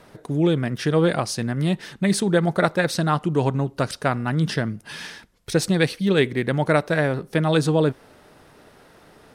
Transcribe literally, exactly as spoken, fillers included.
Kvůli Menšinovi a Synemě nejsou demokraté v Senátu dohodnout takřka na ničem. Přesně ve chvíli, kdy demokraté finalizovali